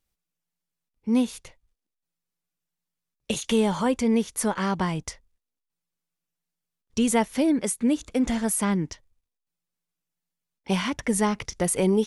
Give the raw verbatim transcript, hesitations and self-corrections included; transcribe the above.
Nicht. Ich gehe heute nicht zur Arbeit. Dieser Film ist nicht interessant. Er hat gesagt, dass er nicht